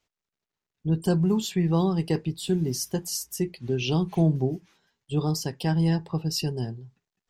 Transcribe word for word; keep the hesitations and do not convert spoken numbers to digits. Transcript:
Le tableau suivant récapitule les statistiques de Jean Combeau durant sa carrière professionnelle.